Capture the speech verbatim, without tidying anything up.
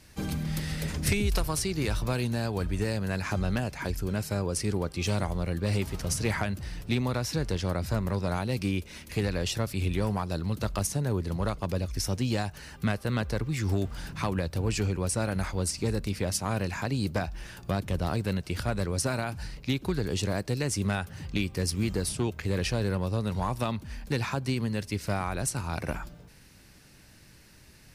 في تفاصيل أخبارنا والبداية من الحمامات، حيث نفى وزير والتجارة عمر الباهي في تصريح لمراسلة جارة فام روضة العلاقي خلال إشرافه اليوم على الملتقى السنوي للمراقبة الاقتصادية ما تم ترويجه حول توجه الوزارة نحو الزيادة في أسعار الحليب. وأكد أيضا اتخاذ الوزارة لكل الإجراءات اللازمة لتزويد السوق خلال شهر رمضان المعظم للحد من ارتفاع الأسعار.